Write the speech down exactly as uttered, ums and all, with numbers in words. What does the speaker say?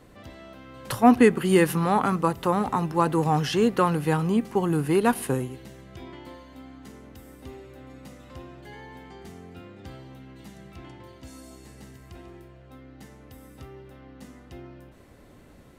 Trempez brièvement un bâton en bois d'oranger dans le vernis pour lever la feuille.